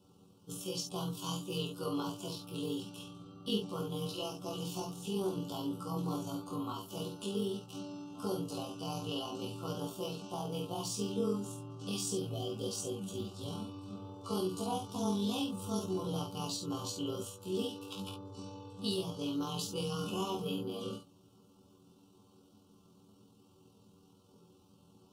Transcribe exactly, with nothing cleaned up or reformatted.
Si es tan fácil como hacer clic y poner la calefacción tan cómodo como hacer clic, contratar la mejor oferta de gas y luz es igual de sencillo. Contrata online Fórmula Gas más Luz Clic y además de ahorrar en el